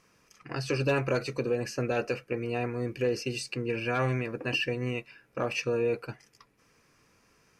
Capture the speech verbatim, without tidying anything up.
Мы осуждаем практику двойных стандартов, применяемую империалистическими державами в отношении прав человека.